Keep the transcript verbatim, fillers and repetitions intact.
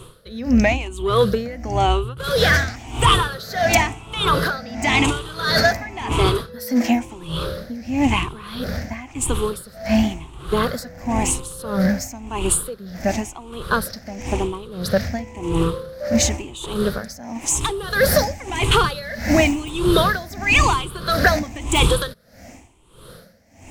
You may as well be a glove. Oh yeah! That ought to show ya! They don't call me Dynamo Delilah for nothing. Listen carefully. You hear that, right? That is the voice of pain. That is a chorus of sorrow sung by a city that has only us to thank for the nightmares that plague them now. We should be ashamed of ourselves. Another soul for my pyre! When will you mortals realize that the realm of the dead doesn't